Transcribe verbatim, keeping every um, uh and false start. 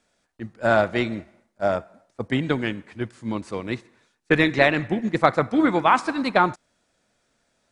äh, wegen äh, Verbindungen knüpfen und so, nicht? Sie hat ihren kleinen Buben gefragt, sagt, Bubi, wo warst du denn die ganze Zeit?